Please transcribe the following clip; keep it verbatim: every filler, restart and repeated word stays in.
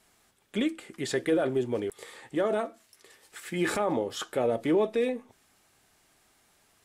clic y se queda al mismo nivel. Y ahora fijamos cada pivote